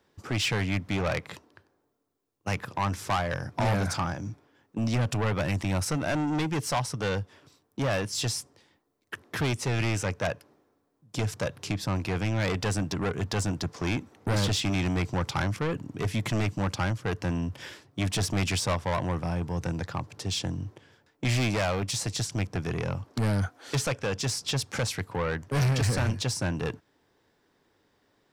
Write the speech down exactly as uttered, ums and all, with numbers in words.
pretty sure you'd be like, like on fire all yeah. the time. And you don't have to worry about anything else. And, and maybe it's also the, yeah, it's just creativity is like that gift that keeps on giving, right? It doesn't de- it doesn't deplete. Right. It's just you need to make more time for it. If you can make more time for it, then you've just made yourself a lot more valuable than the competition. Usually, yeah, I would just say just make the video. Yeah, just like the just just press record. just send just send it.